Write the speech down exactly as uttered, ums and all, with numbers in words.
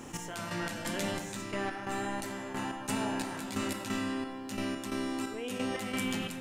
summer sky.